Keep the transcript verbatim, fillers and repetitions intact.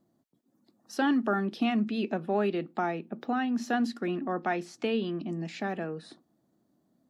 Sunburn can be avoided by applying sunscreen or by staying in the shadows.